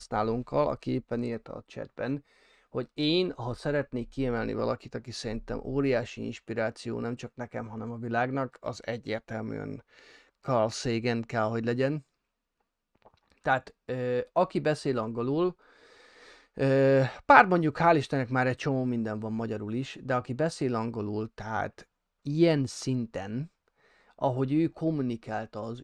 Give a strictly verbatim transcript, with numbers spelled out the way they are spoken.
használónkkal, aki éppen írta a chatben, hogy én, ha szeretnék kiemelni valakit, aki szerintem óriási inspiráció, nem csak nekem, hanem a világnak, az egyértelműen Carl Sagan kell, hogy legyen. Tehát ö, aki beszél angolul, ö, pár mondjuk hál' Istennek már egy csomó minden van magyarul is, de aki beszél angolul, tehát ilyen szinten, ahogy ő kommunikálta az